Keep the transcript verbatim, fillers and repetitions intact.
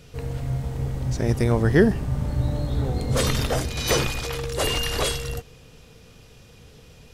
Is there anything over here?